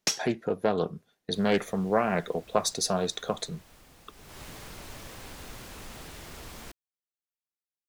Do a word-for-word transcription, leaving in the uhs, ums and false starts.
Paper vellum is made from rag or plasticized cotton.